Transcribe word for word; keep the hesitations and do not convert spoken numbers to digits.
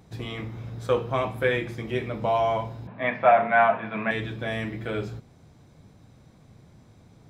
team. So pump fakes and getting the ball inside and out is a major thing because